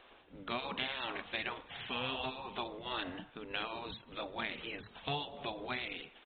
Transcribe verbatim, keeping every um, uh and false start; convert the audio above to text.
go down if they don't follow the one who knows the way. He is called the way